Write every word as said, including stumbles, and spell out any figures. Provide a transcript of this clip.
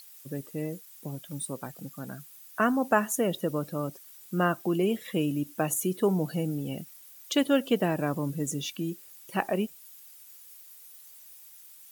رابطه باهاتون صحبت میکنم. اما بحث ارتباطات مقوله خیلی بسیط و مهمیه. چطور که در روانپزشکی تعریف